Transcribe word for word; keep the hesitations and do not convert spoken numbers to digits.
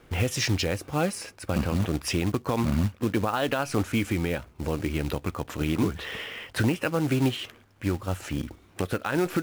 den Hessischen Jazzpreis zweitausendzehn bekommen. Mhm. Und über all das und viel, viel mehr wollen wir hier im Doppelkopf reden. Gut. Zunächst aber ein wenig Biografie. neunzehnhunderteinundfünfzig